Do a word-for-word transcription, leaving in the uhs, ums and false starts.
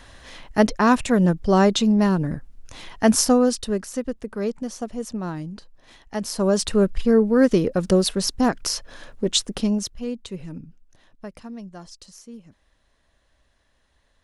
and after an obliging manner, and so as to exhibit the greatness of his mind, and so as to appear worthy of those respects which the kings paid to him, by coming thus to see him.